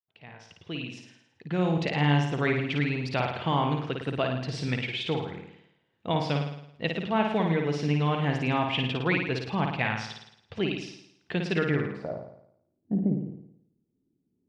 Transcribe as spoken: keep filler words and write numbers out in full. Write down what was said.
Please go to as the raven dreams dot com and click the button to submit your story. Also, if the platform you're listening on has the option to rate this podcast, please consider doing so. And thank you.